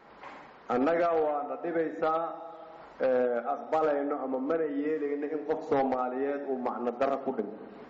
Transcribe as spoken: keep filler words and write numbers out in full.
annaga waa la dhibaysaa aqbalayno ama mana yeelayno in qof Soomaaliyeed uu macna dara ku dhinto